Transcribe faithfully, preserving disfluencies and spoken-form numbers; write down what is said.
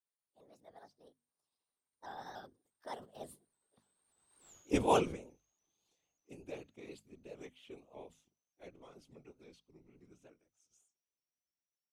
in which the velocity uh, curve is evolving. In that case, the direction of advancement of the screw will be the z-axis.